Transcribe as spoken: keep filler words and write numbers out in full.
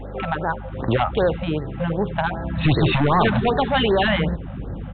Canadá. Ya. Quiero decir, nos gusta. Sí, sí, sí. No. Las fotos cualidades.